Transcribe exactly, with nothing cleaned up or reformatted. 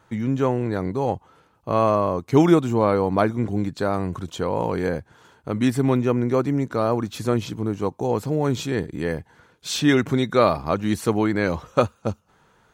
윤정양도 어, 겨울이어도 좋아요. 맑은 공기장 그렇죠. 예, 미세먼지 없는 게 어딥니까? 우리 지선 씨 보내주었고 성원 씨 예, 시 읊으니까 아주 있어 보이네요.